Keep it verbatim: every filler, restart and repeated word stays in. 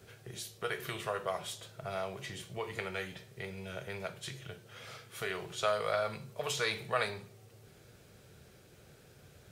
It's, but it feels robust, uh, which is what you're going to need in uh, in that particular field. So um, obviously running